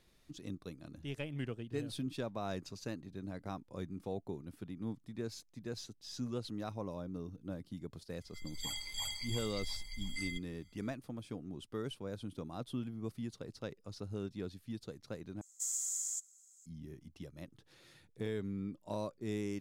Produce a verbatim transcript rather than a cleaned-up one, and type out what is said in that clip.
ændringerne. Det er ren mytteri, det Den her. synes jeg var interessant i den her kamp og i den foregående, fordi nu de der, de der sider, som jeg holder øje med, når jeg kigger på stats og sådan noget, de havde os i en øh, diamantformation mod Spurs, hvor jeg synes, det var meget tydeligt, vi var fire tre tre, og så havde de også i fire tre tre den her i, øh, i diamant. Øhm, og øh,